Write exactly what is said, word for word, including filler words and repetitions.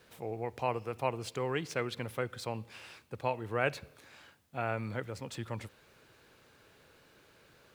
or, or part of the part of the story. So we're just going to focus on the part we've read. Um, hopefully that's not too controversial.